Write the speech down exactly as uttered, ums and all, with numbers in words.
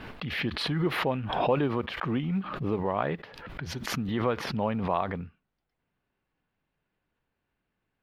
Die vier Züge von Hollywood Dream: The Ride besitzen jeweils neun Wagen.